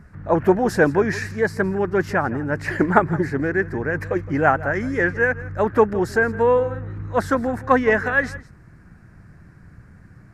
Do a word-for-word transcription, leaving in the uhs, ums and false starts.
autobusem, bo już jestem młodociany, znaczy mam już emeryturę, to i lata i jeżdżę autobusem, bo osobówko jechać